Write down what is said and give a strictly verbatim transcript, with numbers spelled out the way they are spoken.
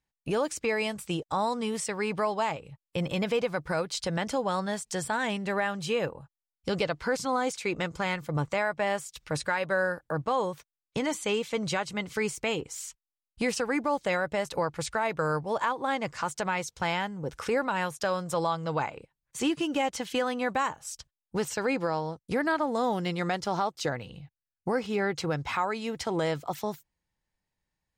You'll experience the all-new Cerebral Way, an innovative approach to mental wellness designed around you. You'll get a personalized treatment plan from a therapist, prescriber, or both in a safe and judgment-free space. Your Cerebral therapist or prescriber will outline a customized plan with clear milestones along the way, so you can get to feeling your best. With Cerebral, you're not alone in your mental health journey. We're here to empower you to live a full